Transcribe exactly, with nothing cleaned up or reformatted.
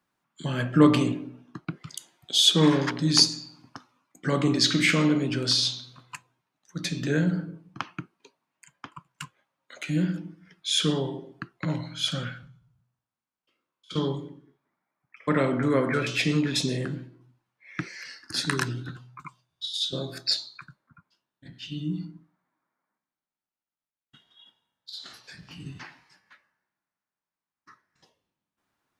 my plugin. So this plugin description, let me just put it there. Okay, so oh sorry. So what I'll do, I'll just change this name to soft key. Soft key.